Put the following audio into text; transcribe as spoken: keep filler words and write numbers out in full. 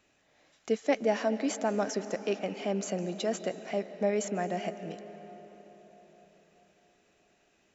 They fed their hungry stomachs with the egg and ham sandwiches that Mary's mother had made.